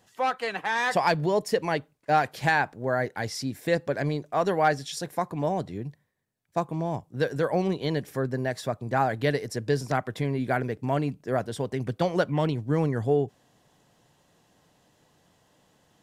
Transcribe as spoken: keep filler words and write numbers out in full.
fucking hack. So I will tip my uh, cap where I, I see fit, but I mean, otherwise it's just like, fuck them all, dude. Fuck them all. They're, they're only in it for the next fucking dollar. I get it. It's a business opportunity. You got to make money throughout this whole thing, but don't let money ruin your whole